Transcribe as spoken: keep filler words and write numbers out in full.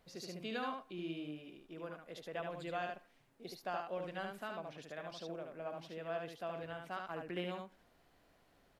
ese sentido y, y bueno, esperamos llevar esta ordenanza, vamos, esperamos seguro, la vamos a llevar esta ordenanza al Pleno